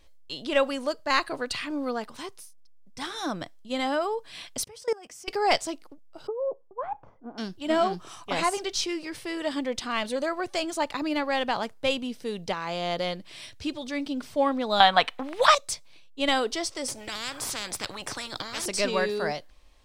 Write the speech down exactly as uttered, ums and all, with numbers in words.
you know, we look back over time and we're like, well, that's dumb, you know, especially like cigarettes, like who, what, Mm-mm. you know, Mm-mm. or yes. having to chew your food a hundred times. Or there were things like, I mean, I read about like baby food diet and people drinking formula and like, what, you know, just this nonsense that we cling on to. That's a good word for it.